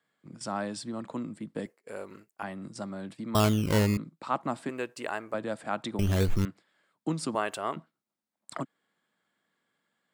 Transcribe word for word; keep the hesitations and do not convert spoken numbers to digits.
sei es, wie man Kundenfeedback ähm, einsammelt, wie man ähm, Partner findet, die einem bei der Fertigung helfen und so weiter. Und